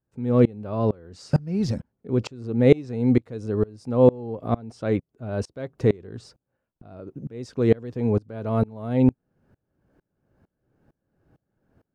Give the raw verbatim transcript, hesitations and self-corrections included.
million dollars. Amazing. Which is amazing because there was no on-site uh, spectators. Uh, basically, everything was bet online.